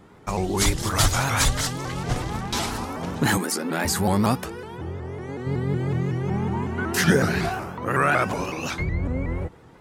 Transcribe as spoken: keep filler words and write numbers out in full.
Shall we, brother? That was a nice warm-up. Rebel.